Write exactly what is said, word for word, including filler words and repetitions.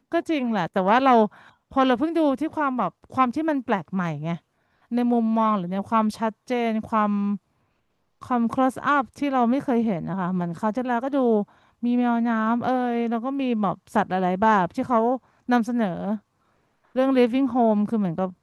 ก็จริงแหละแต่ว่าเราพอเราเพิ่งดูที่ความแบบความที่มันแปลกใหม่ไงในมุมมองหรือในความชัดเจนความความ close up ที่เราไม่เคยเห็นนะคะเหมือนเขาวที่แล้วก็ดูมีแมวน้ำเอยแล้วก็มีแบบสัตว์หลายๆแบบที่เขานำเสนอเรื่อง living home คือเหมือนกับ